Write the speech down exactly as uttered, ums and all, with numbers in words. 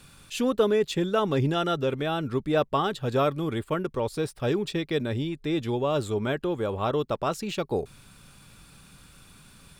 શું તમે છેલ્લા મહિના દરમિયાન રૂપિયા પાંચ હજારનું રીફંડ પ્રોસેસ થયું છે કે નહીં તે જોવા ઝોમેટો વ્યવહારો તપાસી શકો?